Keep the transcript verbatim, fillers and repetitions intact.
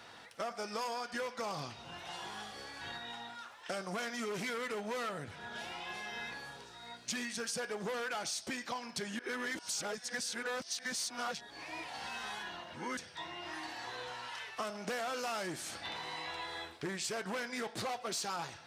of the Lord your God. And when you hear the word, Jesus said, the word I speak unto you, on their life. He said, when you prophesy,